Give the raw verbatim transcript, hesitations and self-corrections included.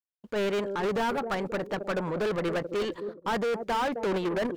பெயரின் அரிதாக பயன்படுத்தப்படும் முதல் வடிவத்தில் அது தாழ் தொனியுடன்